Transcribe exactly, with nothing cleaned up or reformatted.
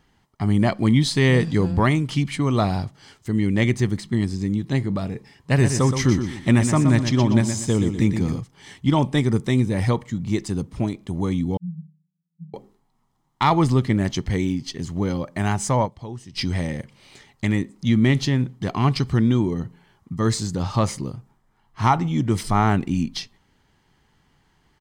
I mean, that when you said mm-hmm. your brain keeps you alive from your negative experiences and you think about it, that, that is, is so, so true. true. And, and that's something, something that you don't necessarily, necessarily think, think of. of. You don't think of the things that helped you get to the point to where you are. I was looking at your page as well, and I saw a post that you had, and it you mentioned the entrepreneur versus the hustler. How do you define each?